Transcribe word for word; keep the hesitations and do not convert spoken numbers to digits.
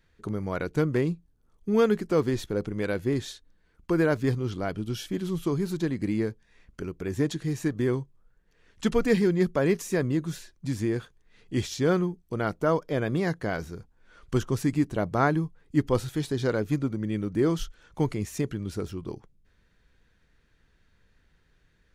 Comemora também um ano que talvez pela primeira vez poderá ver nos lábios dos filhos um sorriso de alegria pelo presente que recebeu, de poder reunir parentes e amigos, dizer: este ano o Natal é na minha casa, pois consegui trabalho e posso festejar a vinda do menino Deus com quem sempre nos ajudou.